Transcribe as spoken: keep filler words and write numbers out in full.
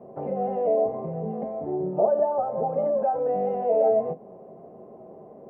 Mola wangu nisamehe.